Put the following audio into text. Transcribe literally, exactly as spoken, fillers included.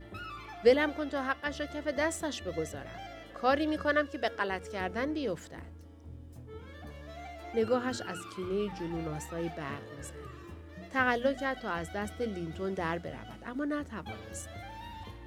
ولم کن تا حقش را کف دستش بگذارم. کاری میکنم که به غلط کردن بیفتد. نگاهش از کینه جنون آسایی برق میزد. تقلا کرد تا از دست لینتون در برود، اما نتوانست.